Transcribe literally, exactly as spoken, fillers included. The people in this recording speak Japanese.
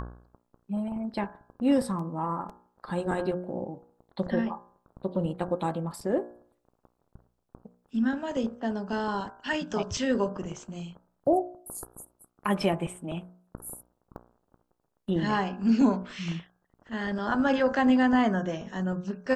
えー、じゃあ、ゆうさんは海外旅行、どこはい。が、どこに行ったことあります？今まで行ったのが、タイとはい。中国ですね。お、アジアですね。いいな。はい。もう、うん。あの、あんまりお金がないので、あの、物価